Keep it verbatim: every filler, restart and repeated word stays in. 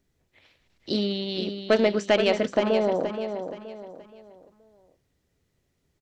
Y pues me gustaría hacer como,